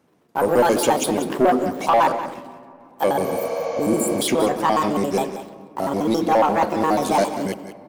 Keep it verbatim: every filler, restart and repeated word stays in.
I realize that's an important part of Mister Calamity that uh, we need to all recognize that